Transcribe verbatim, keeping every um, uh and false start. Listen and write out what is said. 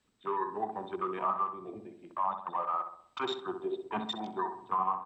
जो लोग हैं जिन्होंने आज़ादी नहीं देखी, आज हमारा ट्विस्ट विद डेस्टिनी जो जहाँ